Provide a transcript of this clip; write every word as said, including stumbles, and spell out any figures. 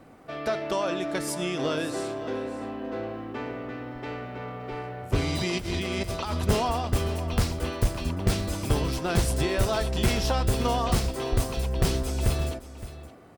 да только снилось. Выбери окно, нужно сделать лишь одно.